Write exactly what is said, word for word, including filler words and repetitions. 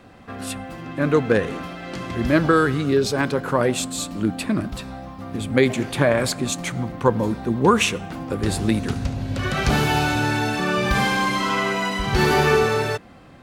And obey. Remember, he is Antichrist's lieutenant. His major task is to promote the worship of his leader.